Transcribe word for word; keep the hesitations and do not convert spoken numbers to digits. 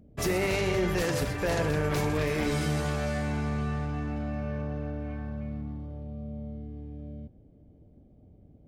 There's a better way.